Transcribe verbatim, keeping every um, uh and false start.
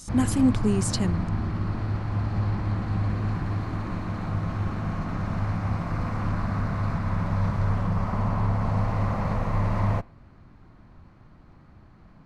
Nothing pleased him.